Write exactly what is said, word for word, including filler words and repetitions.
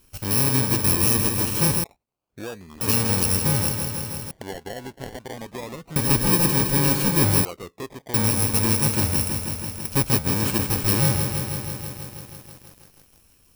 وضعك عبر مجالات وتتفق